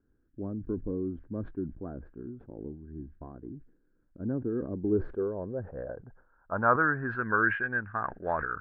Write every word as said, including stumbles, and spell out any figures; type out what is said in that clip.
One proposed mustard plasters all over his body, another a blister on the head, another his immersion in hot water